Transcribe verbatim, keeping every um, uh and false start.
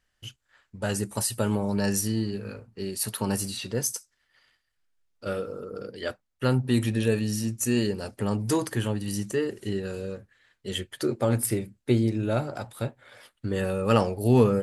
basé principalement en Asie euh, et surtout en Asie du Sud-Est. Euh, Il y a plein de pays que j'ai déjà visités, il y en a plein d'autres que j'ai envie de visiter et, euh, et je vais plutôt parler de ces pays-là après. Mais euh, voilà, en gros, euh,